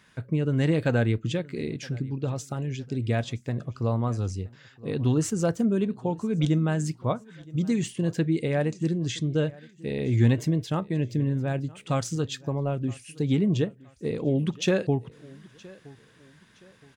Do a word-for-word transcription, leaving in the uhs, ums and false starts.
ya da nereye kadar yapacak? E, çünkü burada hastane ücretleri gerçekten akıl almaz vaziyette. E, dolayısıyla zaten böyle bir korku ve bilinmezlik var. Bir de üstüne tabii eyaletlerin dışında e, yönetimin, Trump yönetiminin verdiği tutarsız açıklamalar da üst üste gelince e, oldukça korkutucu.